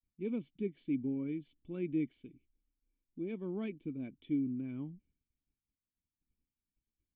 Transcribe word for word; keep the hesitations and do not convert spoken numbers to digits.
Give us Dixie, boys, play Dixie. We have a right to that tune now.